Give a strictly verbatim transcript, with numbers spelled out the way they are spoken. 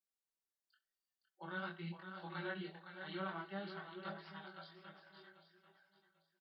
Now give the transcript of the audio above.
Horregatik, jokalariek jaiola batean sartuta bezala.